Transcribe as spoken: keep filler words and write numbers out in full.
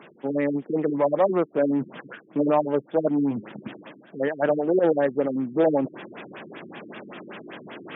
and thinking about other things, and then all of a sudden, I, I don't realize that I'm blown.